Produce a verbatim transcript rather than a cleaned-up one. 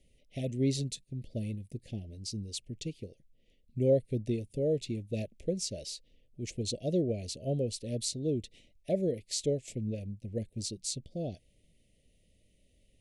had reason to complain of the commons in this particular, nor could the authority of that princess, which was otherwise almost absolute, ever extort from them the requisite supply.